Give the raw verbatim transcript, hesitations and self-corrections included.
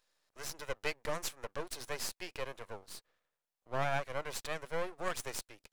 Listen to the big guns from the boats as they speak at intervals. Why, I can understand the very words they speak.